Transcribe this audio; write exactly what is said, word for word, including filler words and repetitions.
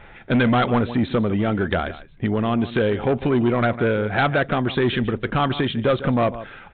and they might want to see some of the younger guys. He went on to say, hopefully we don't have to have that conversation, but if the conversation does come up,